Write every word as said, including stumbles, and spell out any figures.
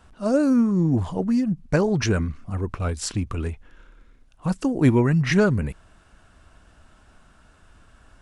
"Oh, are we in Belgium?" I replied sleepily. "I thought we were in Germany."